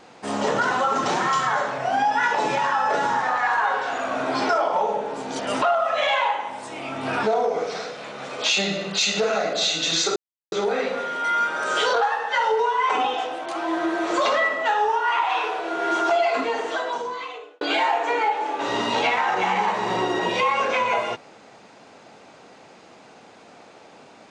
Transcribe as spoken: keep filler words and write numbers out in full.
No. She, she died. She just slipped away. Slipped away? Slipped away? She didn't just slip away. You did it. You did it. You did it.